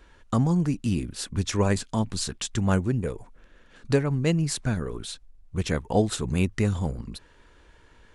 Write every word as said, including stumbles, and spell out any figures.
Among the eaves which rise opposite to my window, there are many sparrows which have also made their homes.